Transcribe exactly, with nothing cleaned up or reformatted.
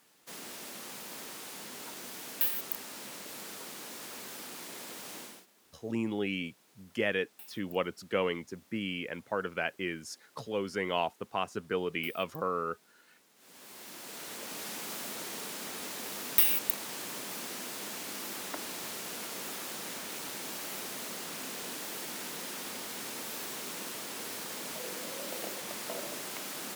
cleanly get it to what it's going to be, and part of that is closing off the possibility of her